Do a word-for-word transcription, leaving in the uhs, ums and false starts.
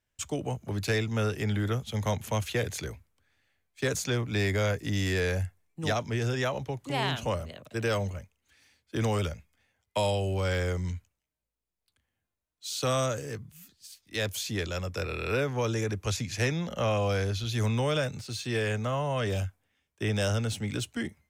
horoskoper, hvor vi talte med en lytter, som kom fra Fjerritslev. Fjerritslev ligger i... Øh, Jam, jeg hedder Jammerbugt Kommune, ja, tror jeg. Det er der omkring. Det er i Nordjylland. Og øh, så... Øh, jeg siger et eller andet, da, da, da, da, hvor ligger det præcis henne? Og øh, så siger hun Nordjylland, så siger jeg, nå ja, det er i nærheden af Smilets by.